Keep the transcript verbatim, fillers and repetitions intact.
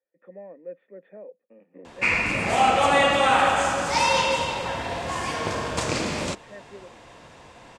Come on, let's let's help. Mm-hmm. Can't do it.